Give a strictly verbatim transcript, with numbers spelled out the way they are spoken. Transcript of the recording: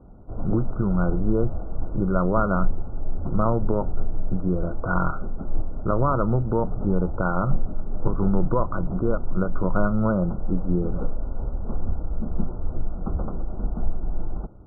gucung arye i lawala ma obok dyere tar. Lawala mubok dyere tar orumo bok adek latuke angwen i dyere.